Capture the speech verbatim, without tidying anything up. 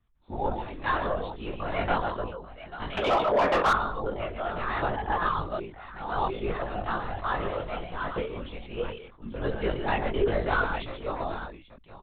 મૃત્યુ